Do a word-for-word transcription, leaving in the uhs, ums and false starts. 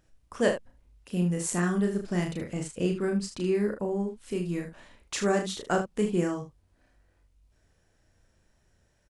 Clip came the sound of the planter as Abram's dear old figure trudged up the hill.